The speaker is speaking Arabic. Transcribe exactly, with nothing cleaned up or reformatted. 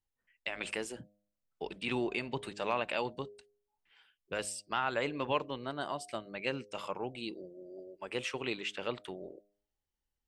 اعمل كذا، واديله انبوت ويطلع لك اوتبوت. بس مع العلم برضو ان انا اصلا مجال تخرجي ومجال شغلي اللي اشتغلته